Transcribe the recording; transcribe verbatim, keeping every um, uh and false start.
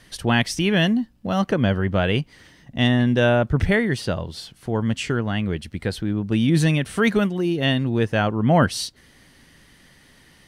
Wack Steven, welcome everybody, and uh, prepare yourselves for mature language because we will be using it frequently and without remorse.